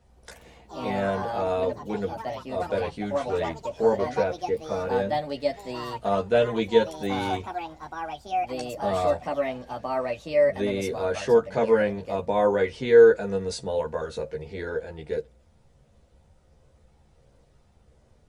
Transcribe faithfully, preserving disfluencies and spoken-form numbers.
and uh, wouldn't have uh, been a hugely horrible trap to get caught in. Then we get the. Uh, then we get the. The uh, short covering uh, bar right here. And the, the uh, short covering uh, bar right here, and then the smaller bars up in here, and you get